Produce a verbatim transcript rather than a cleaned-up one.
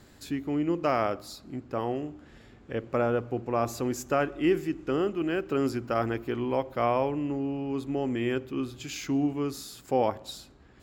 ficam inundados. Então, é para a população estar evitando, né, transitar naquele local nos momentos de chuvas fortes.